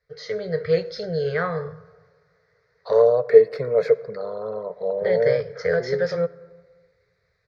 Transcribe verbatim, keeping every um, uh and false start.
취미는 베이킹이에요. 아, 베이킹을 하셨구나. 어, 네네. 제가 집에서